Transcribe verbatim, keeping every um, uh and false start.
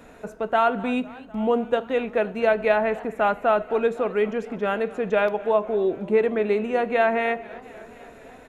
अस्पताल भी मुंतकिल कर दिया गया है। इसके साथ साथ पुलिस और रेंजर्स की जानिब से जाए वक़ुआ को घेरे में ले लिया गया है।